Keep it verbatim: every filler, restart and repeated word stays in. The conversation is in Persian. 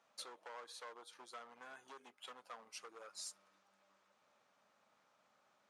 و پاهاش ثابت رو زمینه، یه لیپتون تموم شده است.